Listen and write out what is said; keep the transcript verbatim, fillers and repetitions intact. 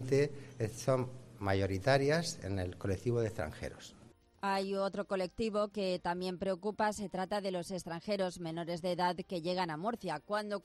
son mayoritarias en el colectivo de extranjeros. Hay otro colectivo que también preocupa, se trata de los extranjeros menores de edad que llegan a Murcia. Cuando